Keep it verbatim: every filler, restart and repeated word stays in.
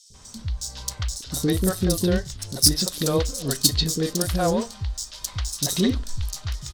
a paper filter, a piece of cloth or kitchen paper towel, a clip,